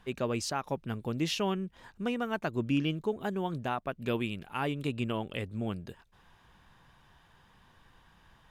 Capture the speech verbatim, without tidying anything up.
ikaw ay sakop ng kondisyon, may mga tagubilin kung ano ang dapat gawin ayon kay Ginoong Edmund.